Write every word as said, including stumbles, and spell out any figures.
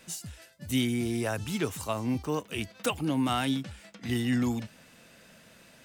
di Abilo Franco e torno mai lo